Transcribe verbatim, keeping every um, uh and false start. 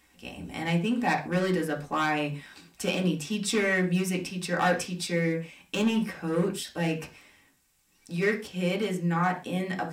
game. And I think that really does apply to any teacher, music teacher, art teacher, any coach. Like, your kid is not in a